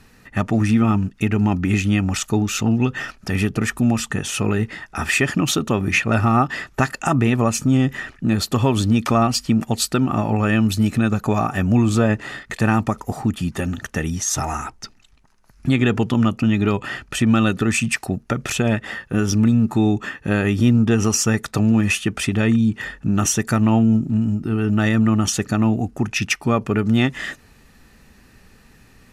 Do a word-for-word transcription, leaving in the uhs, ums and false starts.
Já používám i doma běžně mořskou sůl, takže trošku mořské soli a všechno se to vyšlehá tak, aby vlastně z toho vznikla s tím octem a olejem vznikne taková emulze, která pak ochutí ten který salát. Někde potom na to někdo přimele trošičku pepře z mlýnku, jinde zase k tomu ještě přidají nasekanou, najemno nasekanou okurčičku a podobně.